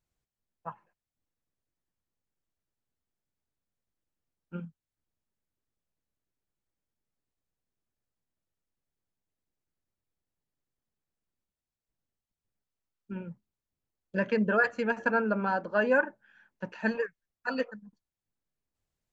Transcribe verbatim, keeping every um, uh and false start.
صح. مم. مم. لكن دلوقتي مثلا لما اتغير فتحل حلت.